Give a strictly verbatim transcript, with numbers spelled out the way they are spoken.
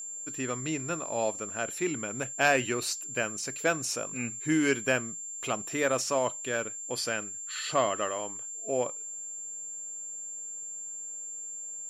positiva minnen av den här filmen är just den sekvensen. Mm. Hur den planterar saker och sen skördar dem. Och